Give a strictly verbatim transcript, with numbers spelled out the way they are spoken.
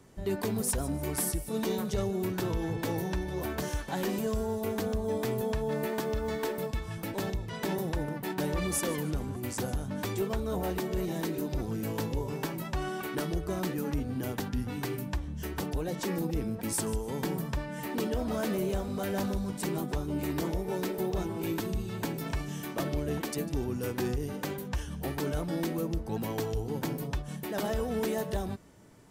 de kumusambu sifunye njawulo ayo nayo musawo nambuza jobanga waliwe yanyo moyo namugambye oli nabbi okola kimubi empiso nina omwana eyambala mu mutima gwange n'obwongo bwange bamulete golabe obulamu bwe bukomawo labayo yadamu